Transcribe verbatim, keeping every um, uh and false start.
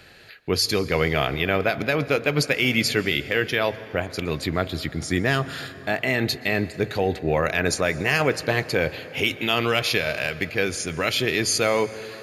was still going on. You know, that that was the, that was the eighties for me. Hair gel, perhaps a little too much, as you can see now, uh, and and the Cold War. And it's like now it's back to hating on Russia uh, because Russia is so